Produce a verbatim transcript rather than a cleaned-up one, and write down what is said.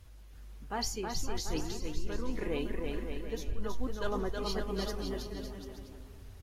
Va ser succeït per un rei desconegut de la mateixa dinastia.